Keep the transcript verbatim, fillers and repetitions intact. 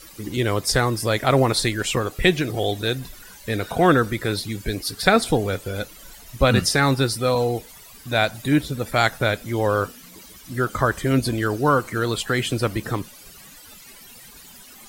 you know, it sounds like, I don't want to say you're sort of pigeonholed in a corner because you've been successful with it, but mm. it sounds as though that due to the fact that your your cartoons and your work, your illustrations have become